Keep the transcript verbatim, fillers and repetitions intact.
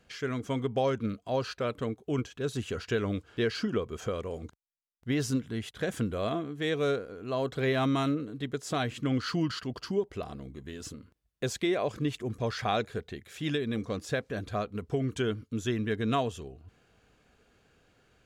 Stellung von Gebäuden, Ausstattung und der Sicherstellung der Schülerbeförderung. Wesentlich treffender wäre laut Rehermann die Bezeichnung Schulstrukturplanung gewesen. Es gehe auch nicht um Pauschalkritik. Viele in dem Konzept enthaltene Punkte sehen wir genauso.